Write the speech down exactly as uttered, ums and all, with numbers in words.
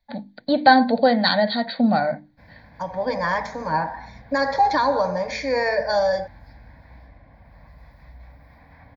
不一般不会拿着它出门。哦，不会拿它出门。那通常我们是呃。